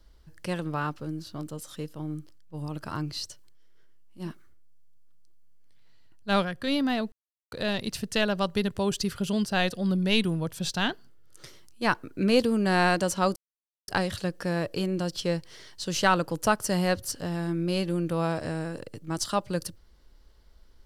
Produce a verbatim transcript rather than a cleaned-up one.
kernwapens, want dat geeft dan behoorlijke angst. Ja. Laura, kun je mij ook uh, iets vertellen wat binnen positieve gezondheid onder meedoen wordt verstaan? Ja, meedoen, uh, dat houdt eigenlijk uh, in dat je sociale contacten hebt. Uh, meedoen door uh, maatschappelijk te